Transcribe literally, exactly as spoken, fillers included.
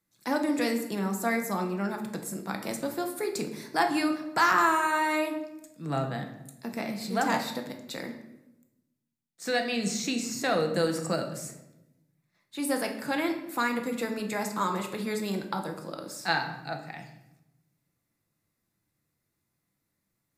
I hope you enjoyed this email. Sorry it's long. You don't have to put this in the podcast, but feel free to. Love you. Bye. Love it. Okay, she Love attached it. a picture. So that means she sewed those clothes. She says, I couldn't find a picture of me dressed Amish, but here's me in other clothes. Ah, uh, okay.